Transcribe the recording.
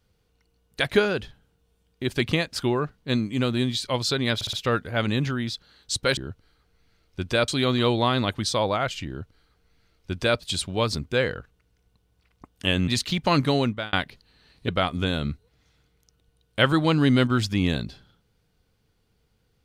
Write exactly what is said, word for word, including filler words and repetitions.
That could. If they can't score, and, you know, then all of a sudden you have to start having injuries, especially the depth on the O-line like we saw last year. The depth just wasn't there. And just keep on going back about them. Everyone remembers the end.